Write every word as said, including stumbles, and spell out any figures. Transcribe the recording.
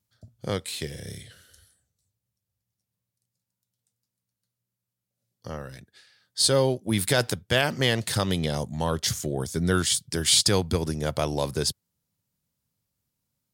Okay. All right. So we've got the Batman coming out March fourth, and there's they're still building up. I love this.